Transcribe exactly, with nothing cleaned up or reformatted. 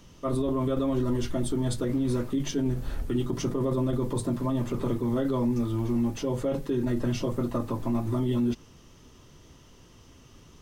Bardzo dobrą wiadomość dla mieszkańców miasta Gnieźdza Kliczyn. W wyniku przeprowadzonego postępowania przetargowego złożono trzy oferty. Najtańsza oferta to ponad dwa miliony